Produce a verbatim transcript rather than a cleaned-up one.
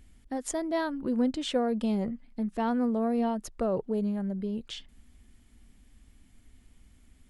At sundown, we went ashore again and found the Loriotte's boat waiting on the beach.